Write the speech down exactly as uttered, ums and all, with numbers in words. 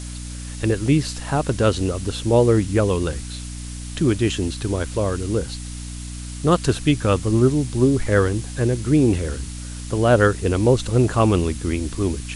and at least half a dozen of the smaller yellowlegs, two additions to my Florida list, not to speak of a little blue heron and a green heron, the latter in a most uncommonly green plumage.